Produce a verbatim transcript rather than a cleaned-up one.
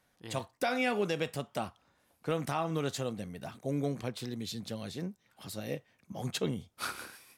예. 적당히 하고 내뱉었다. 그럼 다음 노래처럼 됩니다. 공공팔칠님이 신청하신 화사의 멍청이.